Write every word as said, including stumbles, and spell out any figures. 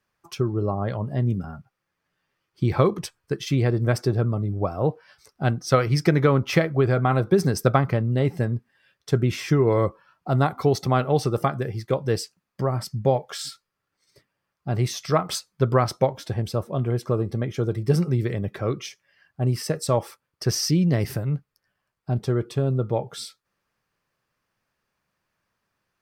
to rely on any man. He hoped that she had invested her money well, and so he's going to go and check with her man of business, the banker Nathan, to be sure. And that calls to mind also the fact that he's got this brass box, and he straps the brass box to himself under his clothing to make sure that he doesn't leave it in a coach, and he sets off to see Nathan and to return the box.